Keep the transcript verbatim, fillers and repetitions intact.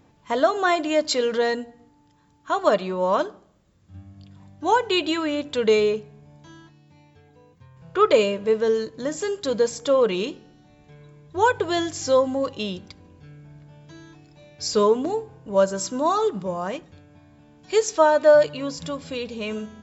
Hello my dear children. How are you all? What did you eat today? Today we will listen to the story What Will Somu Eat? Somu was a small boy. His father used to feed him